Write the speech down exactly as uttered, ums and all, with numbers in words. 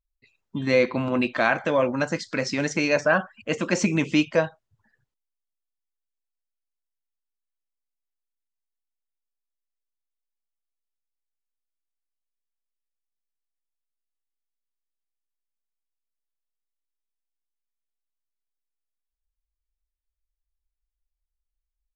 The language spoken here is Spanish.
de comunicarte o algunas expresiones que digas, ah, ¿esto qué significa?